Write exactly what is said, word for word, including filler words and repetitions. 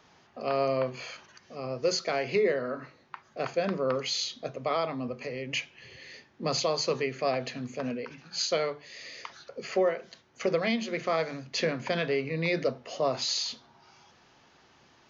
of uh, this guy here, f inverse, at the bottom of the page, must also be five to infinity. So for it, for the range to be five to infinity, you need the plus